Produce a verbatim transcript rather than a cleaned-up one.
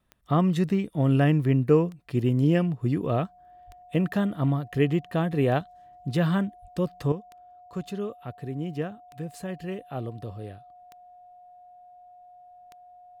ᱟᱢ ᱡᱚᱫᱤ online window ᱠᱤᱨᱤᱧᱤᱭᱟᱹᱢ ᱦᱩᱭᱩᱜᱼᱟ, ᱮᱱᱠᱷᱟᱱ ᱟᱢᱟᱜ ᱠᱨᱮᱰᱤᱴ ᱠᱟᱨᱰ ᱨᱮᱭᱟᱜ ᱡᱟᱦᱟᱱ ᱛᱚᱛᱛᱷᱚ ᱠᱷᱩᱪᱨᱟᱹ ᱟᱠᱷᱨᱤᱧᱤᱡᱟᱜ ᱳᱭᱮᱵᱥᱟᱭᱤᱴ ᱨᱮ ᱟᱞᱚᱢ ᱫᱚᱦᱚᱭᱟ ᱾